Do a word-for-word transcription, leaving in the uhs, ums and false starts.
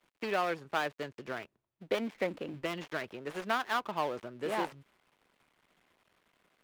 two dollars and five cents a drink. Binge drinking. Binge drinking. This is not alcoholism. This yeah. is